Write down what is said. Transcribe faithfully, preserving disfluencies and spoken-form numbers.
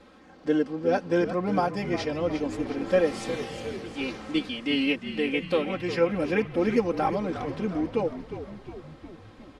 delle, delle problematiche che c'erano di conflitto di interesse. Di chi? Di chi? Dei, dei, dei lettori? Come dicevo prima, dei lettori che votavano il contributo